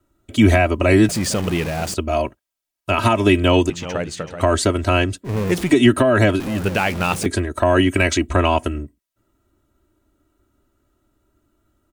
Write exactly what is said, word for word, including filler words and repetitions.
you have it, but I did see somebody had asked about uh, how do they know that you tried to start the car seven times? Mm-hmm. It's because your car has the diagnostics in your car. You can actually print off and